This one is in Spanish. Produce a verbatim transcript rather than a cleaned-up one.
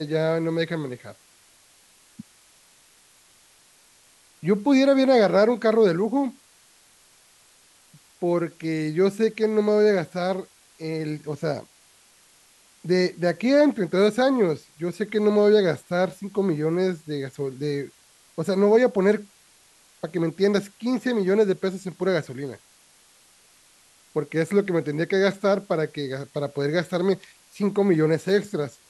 ya no me dejan manejar. Yo pudiera bien agarrar un carro de lujo, porque yo sé que no me voy a gastar el, o sea, de, de aquí a treinta y dos años, yo sé que no me voy a gastar cinco millones de gasolina, de, o sea, no voy a poner, para que me entiendas, quince millones de pesos en pura gasolina. Porque es lo que me tendría que gastar para, que, para poder gastarme cinco millones extras.